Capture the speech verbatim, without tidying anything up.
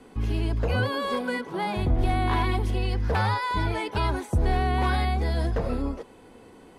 Keep you been playing games. I keep hoping it will stay. Wonder who